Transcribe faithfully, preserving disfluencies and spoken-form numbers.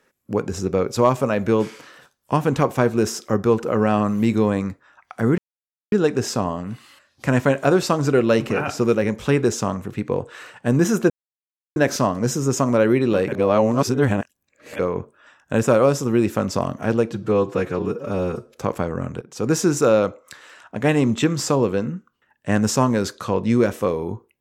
what this is about. So often I build, often top five lists are built around me going, I really, really like this song. Can I find other songs that are like wow. it so that I can play this song for people? And this is the next song. This is the song that I really like. I go, I want to sit there and go. And I thought, oh, this is a really fun song. I'd like to build like a, a top five around it. So this is a, a guy named Jim Sullivan, and the song is called U F O.